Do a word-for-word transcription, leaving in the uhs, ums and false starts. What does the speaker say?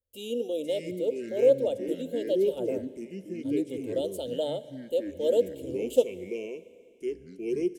तीन म्हयन्या भितर परत वाडटली खंय ताची हाडां आनी दोतोरान सांगलां तें परत खेळूंक शकता.